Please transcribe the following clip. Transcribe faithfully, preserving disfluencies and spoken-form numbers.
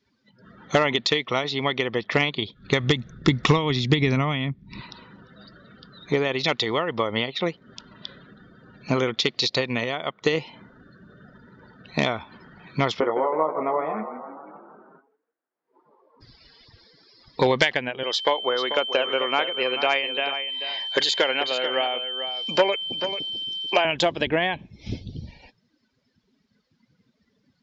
I don't get too close, he might get a bit cranky. Got big big claws, he's bigger than I am. Look at that, he's not too worried by me actually. A little chick just heading out up there. Yeah, nice bit of wildlife on the way out. Well, we're back on that little spot where we got that little nugget the other day, and uh, I just got another uh, bullet, bullet laying on top of the ground.